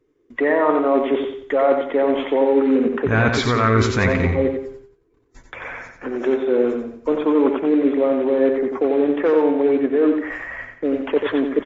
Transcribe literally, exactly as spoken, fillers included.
down, and I'll just dodge down slowly and pick That's up what I was thinking. Right. And there's a bunch of little communities along the way I can pull into and wait it out and catch some